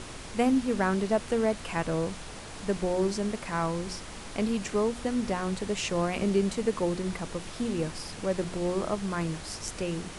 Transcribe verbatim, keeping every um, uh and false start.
Then he rounded up the red cattle, the bulls and the cows, and he drove them down to the shore and into the golden cup of Helios, where the bull of Minos stayed.